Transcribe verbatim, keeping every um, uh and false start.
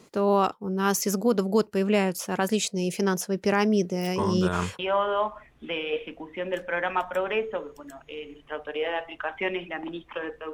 то у нас из года в год появляются различные финансовые пирамиды. Oh, и... да. de ejecución del programa Progreso, que bueno, eh, nuestra autoridad de aplicación es la ministra de